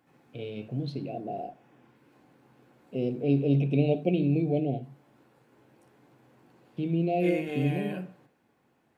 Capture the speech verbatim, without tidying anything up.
Eh, ¿cómo se llama? El, el, el que tiene un opening muy bueno. Kimi no, Kimi Eh, no.